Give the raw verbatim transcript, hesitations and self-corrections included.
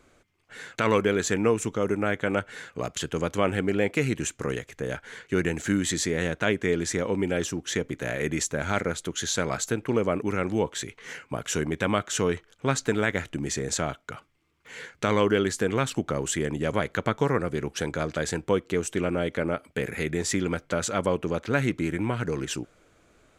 Taloudellisen nousukauden aikana lapset ovat vanhemmilleen kehitysprojekteja, joiden fyysisiä ja taiteellisia ominaisuuksia pitää edistää harrastuksissa lasten tulevan uran vuoksi, maksoi mitä maksoi, lasten läkähtymiseen saakka. Taloudellisten laskukausien ja vaikkapa koronaviruksen kaltaisen poikkeustilan aikana perheiden silmät taas avautuvat lähipiirin mahdollisuuksiin.